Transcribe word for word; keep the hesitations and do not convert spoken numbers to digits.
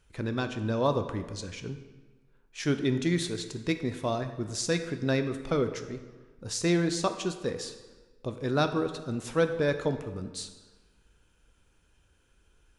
can imagine no other prepossession, should induce us to dignify with the sacred name of poetry a series such as this of elaborate and threadbare compliments